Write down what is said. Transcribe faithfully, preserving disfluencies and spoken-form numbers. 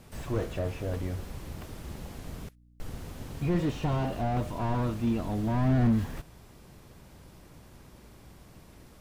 switch I showed you. Here's a shot of all of the alarm